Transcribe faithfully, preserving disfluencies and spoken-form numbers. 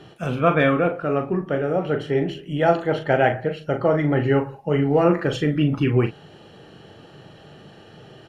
Es va veure que la culpa era dels accents i altres caràcters de codi major o igual que cent vint-i-vuit.